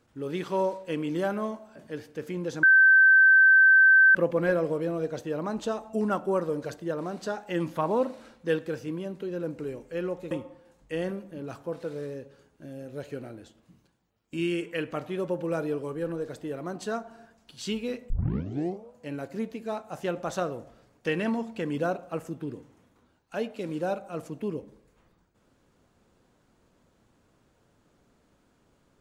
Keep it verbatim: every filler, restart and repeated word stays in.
Lo dijo Emiliano este fin de semana. Proponer al Gobierno de Castilla-La Mancha un acuerdo en Castilla-La Mancha en favor del crecimiento y del empleo. Es lo que hay en, en las Cortes de, eh, regionales. Y el Partido Popular y el Gobierno de Castilla-La Mancha sigue en la crítica hacia el pasado. Tenemos que mirar al futuro. Hay que mirar al futuro.